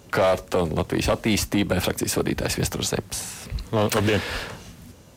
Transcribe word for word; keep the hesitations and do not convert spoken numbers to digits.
kārta Latvijas attīstībai, frakcijas vadītājs Viesturs Zepes. Labdien!